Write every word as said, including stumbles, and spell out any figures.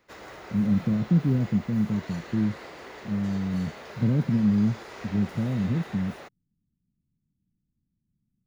And, and so I think we have concerns like that too. Um, but ultimately, Jake Paul and his camp